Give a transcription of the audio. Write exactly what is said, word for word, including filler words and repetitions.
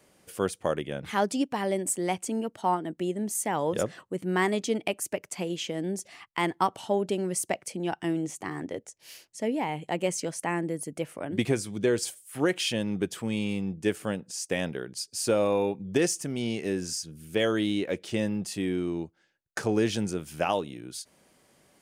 First part again. How do you balance letting your partner be themselves yep. with managing expectations and upholding, respecting your own standards? So yeah, I guess your standards are different. Because there's friction between different standards. So this to me is very akin to collisions of values.